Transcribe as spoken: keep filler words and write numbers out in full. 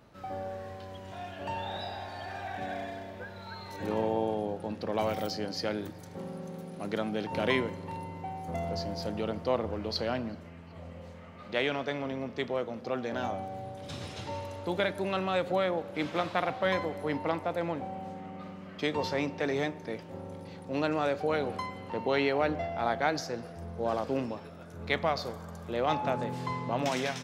Yo controlaba el residencial más grande del Caribe, el residencial Lloren Torres, por doce años. Ya yo no tengo ningún tipo de control de nada. ¿Tú crees que un arma de fuego implanta respeto o implanta temor? Chicos, sé inteligente. Un arma de fuego te puede llevar a la cárcel o a la tumba. ¿Qué pasó? Levántate, vamos allá.